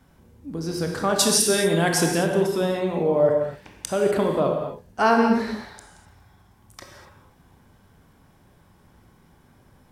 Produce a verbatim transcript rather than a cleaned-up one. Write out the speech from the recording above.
Was this a conscious thing, an accidental thing, or how did it come about? Um,